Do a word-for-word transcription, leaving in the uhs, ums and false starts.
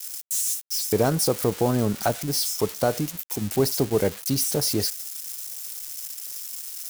Speranza propone un atlas portátil compuesto por artistas y escritores.